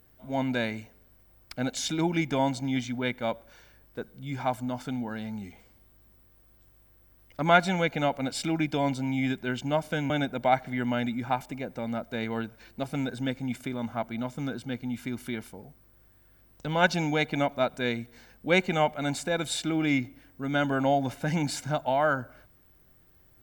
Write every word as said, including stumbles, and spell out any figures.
one day, and it slowly dawns on you as you wake up that you have nothing worrying you. Imagine waking up and it slowly dawns on you that there's nothing at the back of your mind that you have to get done that day, or nothing that is making you feel unhappy, nothing that is making you feel fearful. Imagine waking up that day, waking up and instead of slowly remembering all the things that are